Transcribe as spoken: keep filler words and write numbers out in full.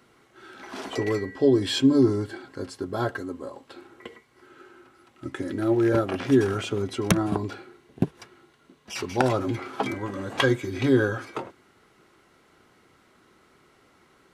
So where the pulley's smooth, that's the back of the belt. Okay, now we have it here, so it's around the bottom, and we're going to take it here